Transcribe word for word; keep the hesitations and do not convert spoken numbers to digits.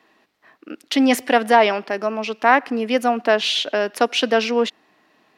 czy nie sprawdzają tego, może tak, nie wiedzą też, co przydarzyło się